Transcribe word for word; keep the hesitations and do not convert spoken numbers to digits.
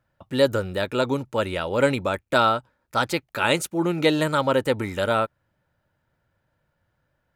आपल्या धंद्याक लागून पर्यावरण इबाडटा ताचें कांयच पडून गेल्लें ना मरे त्या बिल्डराक.